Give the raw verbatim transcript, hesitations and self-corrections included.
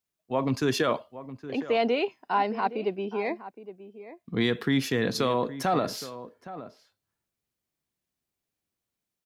Welcome to the show. Welcome to the Thanks, show. Thanks, Andy. I'm Thanks, happy Andy. to be here. I'm happy to be here. We appreciate it. So appreciate tell us. It. So tell us.